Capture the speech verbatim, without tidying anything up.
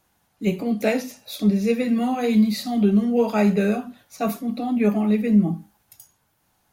Les contests sont des événements réunissant de nombreux riders s'affrontant durant l'événement.